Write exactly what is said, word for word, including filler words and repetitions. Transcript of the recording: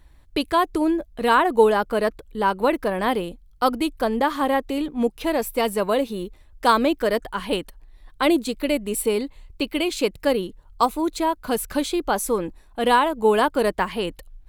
पिकातून राळ गोळा करत लागवड करणारे अगदी कंदाहारातील मुख्य रस्त्याजवळही कामे करत आहेत आणि जिकडे दिसेल तिकडे शेतकरी अफूच्या खसखशीपासून राळ गोळा करत आहेत.